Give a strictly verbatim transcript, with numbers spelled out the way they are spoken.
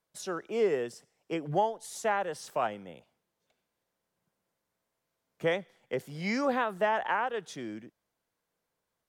answer is, it won't satisfy me. Okay? If you have that attitude,